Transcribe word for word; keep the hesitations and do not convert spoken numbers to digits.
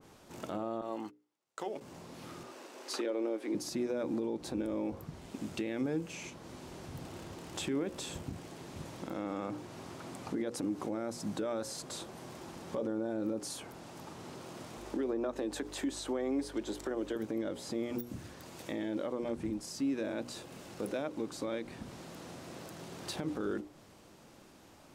Um, cool. See, I don't know if you can see that, little to no damage to it. Uh, we got some glass dust, but other than that, that's really nothing. It took two swings, which is pretty much everything I've seen, and I don't know if you can see that, but that looks like tempered